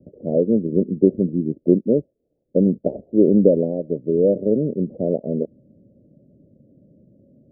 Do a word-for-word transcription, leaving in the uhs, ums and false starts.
zeigen, sie sind ein defensives Bündnis, dass wir in der Lage wären, im Falle eines